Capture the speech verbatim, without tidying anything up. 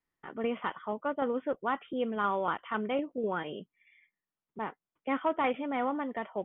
บริษัทเขาก็จะรู้สึกว่าทีมเราอ่ะทำได้ห่วยแบบแกเข้าใจใช่ไหมว่ามันกระทบ